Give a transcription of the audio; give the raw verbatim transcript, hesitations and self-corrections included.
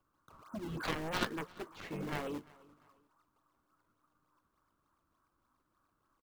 移情壓力的處理